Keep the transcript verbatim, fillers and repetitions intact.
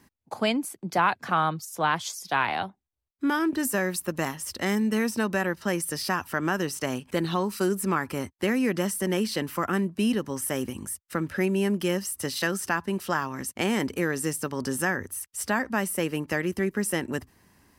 quince.com slash style. Mom deserves the best, and there's no better place to shop for Mother's Day than Whole Foods Market. They're your destination for unbeatable savings, from premium gifts to show-stopping flowers and irresistible desserts. Start by saving thirty-three percent with